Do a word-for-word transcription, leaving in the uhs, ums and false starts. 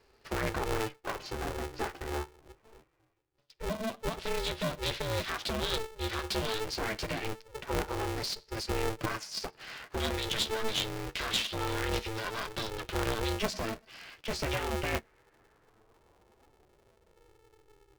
forever, that's exactly that. What, what things do you feel, do you feel you have to learn? You have to learn, sorry, to get in, along this, this new path stuff. I don't mean just managing cash flow or anything like that, building the product. I mean just a, just a general bit.